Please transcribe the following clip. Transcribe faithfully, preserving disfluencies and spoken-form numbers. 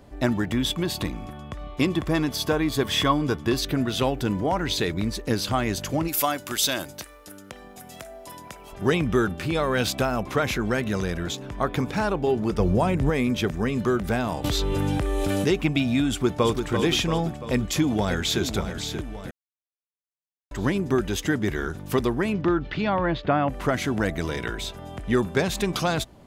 and reduce misting. Independent studies have shown that this can result in water savings as high as twenty-five percent. Rainbird P R S-style pressure regulators are compatible with a wide range of Rainbird valves. They can be used with both traditional and two-wire systems. Rainbird distributor for the Rainbird P R S-style pressure regulators. Your best-in-class